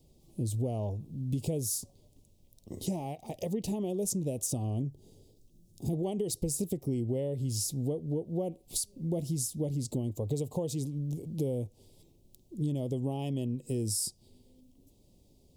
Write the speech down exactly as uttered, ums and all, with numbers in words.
as well. Because, yeah, I, every time I listen to that song, I wonder specifically where he's what what what what he's what he's going for. Because of course he's the, you know, the rhyme in is